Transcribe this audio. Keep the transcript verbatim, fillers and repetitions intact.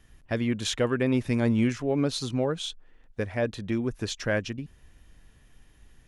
Have you discovered anything unusual, Missus Morris, that had to do with this tragedy?